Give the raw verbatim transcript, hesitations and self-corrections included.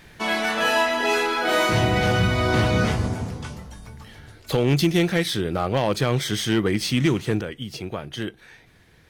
从今天开始，南澳将实施为期六天的疫情管制。